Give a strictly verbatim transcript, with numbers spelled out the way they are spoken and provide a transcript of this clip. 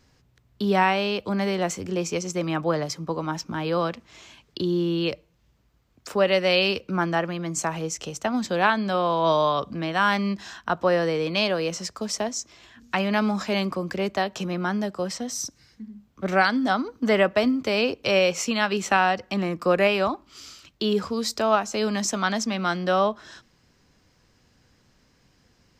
Y hay una de las iglesias, es de mi abuela, es un poco más mayor. Y fuera de mandarme mensajes que estamos orando o me dan apoyo de dinero y esas cosas, hay una mujer en concreta que me manda cosas random, de repente, eh, sin avisar en el correo. Y justo hace unas semanas me mandó